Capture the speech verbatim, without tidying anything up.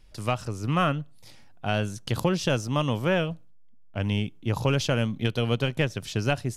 טווח הזמן, אז ככל שהזמן עובר, אני יכול לשלם יותר ויותר כסף, שזה הכי